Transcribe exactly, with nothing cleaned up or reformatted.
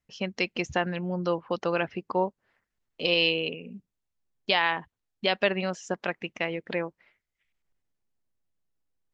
gente que está en el mundo fotográfico, eh, ya, ya perdimos esa práctica, yo creo.